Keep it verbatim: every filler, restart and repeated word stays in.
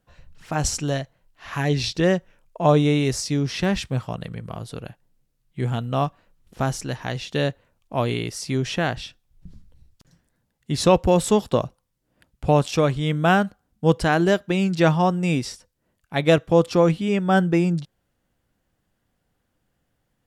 فصل هجده آیه سی و شش میخوانیم این موضوع. یوحنا فصل هجده آیه سی و شش. عیسی پاسخ داد: پادشاهی من متعلق به این جهان نیست. اگر پادشاهی من به این